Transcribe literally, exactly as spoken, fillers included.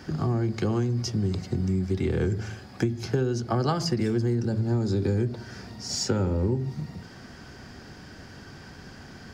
are going to make a new video because our last video was made eleven hours ago, so